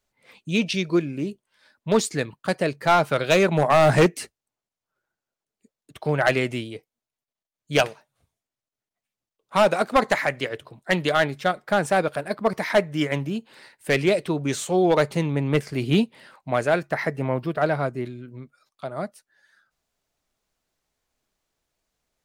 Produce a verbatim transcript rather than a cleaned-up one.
يجي يقول لي مسلم قتل كافر غير معاهد تكون عليه دية. يلا هذا أكبر تحدي عندكم. عندي أنا كان سابقا أكبر تحدي عندي فليأتوا بصورة من مثله، وما زال التحدي موجود على هذه القناة.